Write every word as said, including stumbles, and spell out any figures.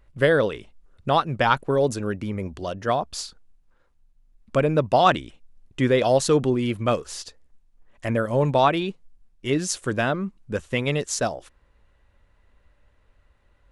Verily, not in backworlds and redeeming blood drops, but in the body do they also believe most, and their own body is for them the thing in itself.